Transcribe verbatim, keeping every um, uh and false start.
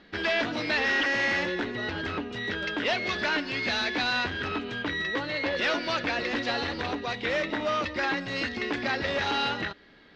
Eu mo kale chale mo kwa ke bu o kanyi ji kale ya.